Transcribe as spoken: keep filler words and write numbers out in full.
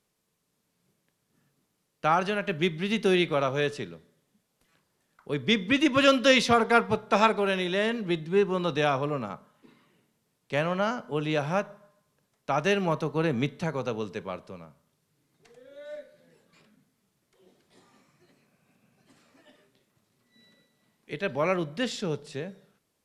তার জন্য একটা বিবৃতি তৈরি করা হয়েছিল। ওই বিবৃতি পর্যন্ত এই সরকার প্রত্যাহার করে নিলেন, বিবৃতি পর্যন্ত দেওয়া হলো না। কেননা ওলি আহাদ তাদের মতো করে মিথ্যা কথা বলতে পারতো না। এটা বলার উদ্দেশ্য হচ্ছে